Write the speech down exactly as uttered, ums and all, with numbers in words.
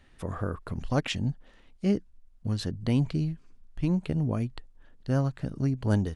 For her complexion, it was a dainty pink and white, delicately blended.